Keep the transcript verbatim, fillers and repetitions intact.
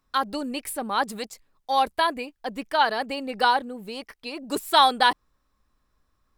ਆਧੁਨਿਕ ਸਮਾਜ ਵਿੱਚ ਔਰਤਾਂ ਦੇ ਅਧਿਕਾਰਾਂ ਦੇ ਨਿਘਾਰ ਨੂੰ ਵੇਖ ਕੇ ਗੁੱਸਾ ਆਉਂਦਾ ਹੈ।